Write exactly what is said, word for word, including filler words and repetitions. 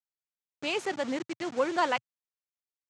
பேசுறத நிறுத்திட்டு ஒழுங்கா லைன்